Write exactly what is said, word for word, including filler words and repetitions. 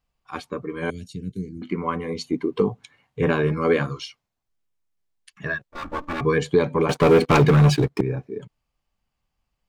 hasta primero de bachillerato y el último año de instituto era de nueve a dos. Era para poder estudiar por las tardes para el tema de la selectividad y demás.